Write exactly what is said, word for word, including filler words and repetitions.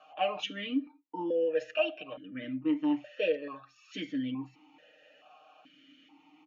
entering or escaping at the rim with a thin, sizzling